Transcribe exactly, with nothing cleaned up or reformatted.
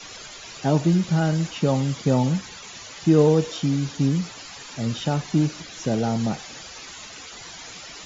Alvin Tan Cheong Kheng, Teo Chee Hean, and Shaffiq Selamat.